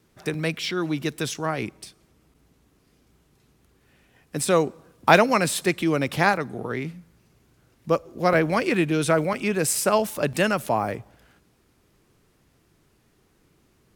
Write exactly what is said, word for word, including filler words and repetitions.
and make sure we get this right. And so I don't want to stick you in a category, but what I want you to do is I want you to self-identify.